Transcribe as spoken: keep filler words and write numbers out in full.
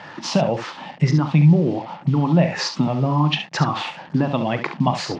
itself is nothing more nor less than a large, tough, leather-like muscle.